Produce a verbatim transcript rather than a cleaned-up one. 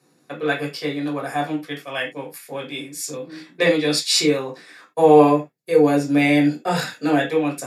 I'd be like, okay, you know what? I haven't prayed for like oh, four days, so let me just chill. Or it was, man, oh, no, I don't want to